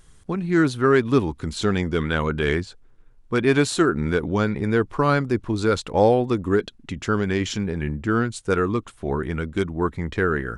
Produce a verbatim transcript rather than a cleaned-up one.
One hears very little concerning them nowadays, but it is certain that when in their prime they possessed all the grit, determination, and endurance that are looked for in a good working terrier.